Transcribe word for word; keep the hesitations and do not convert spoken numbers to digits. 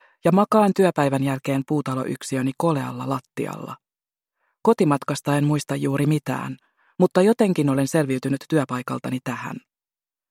ja makaan työpäivän jälkeen puutaloyksiöni kolealla lattialla. Kotimatkasta en muista juuri mitään, mutta jotenkin olen selviytynyt työpaikaltani tähän.